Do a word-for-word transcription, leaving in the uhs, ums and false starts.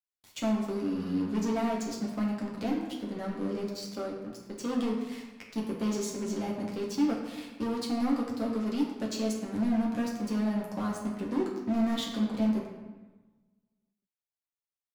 в чем вы выделяетесь на фоне конкурентов, чтобы нам было легче строить там, стратегию, какие-то тезисы выделять на креативах. И очень много кто говорит по-честному, ну, мы просто делаем классный продукт, но наши конкуренты